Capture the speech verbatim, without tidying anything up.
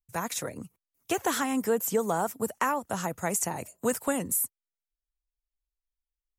manufacturing. Get the high-end goods you'll love without the high price tag with Quince.